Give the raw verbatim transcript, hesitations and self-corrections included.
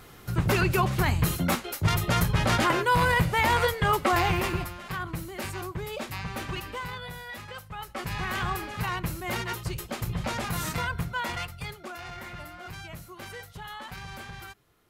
Fulfill your plan. I know that there's a new way out of misery. We gotta let go from the ground and find humanity. Stop fighting inward and look at who's in charge.